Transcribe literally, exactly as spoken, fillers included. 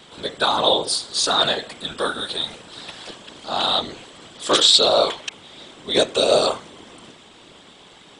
McDonald's, Sonic, and Burger King. Um, first, uh, we got the